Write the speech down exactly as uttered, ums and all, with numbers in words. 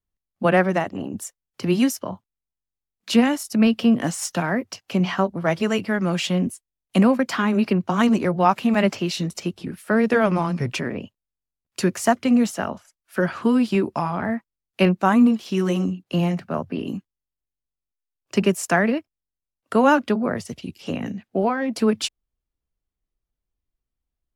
whatever that means, to be useful. Just making a start can help regulate your emotions, and over time, you can find that your walking meditations take you further along your journey to accepting yourself for who you are and finding healing and well-being. To get started, go outdoors if you can, or do a